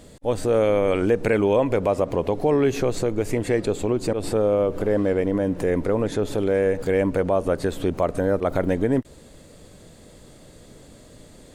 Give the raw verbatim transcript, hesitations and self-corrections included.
O să le preluăm pe baza protocolului și o să găsim și aici o soluție. O să creăm evenimente împreună și o să le creăm pe baza acestui parteneriat la care ne gândim.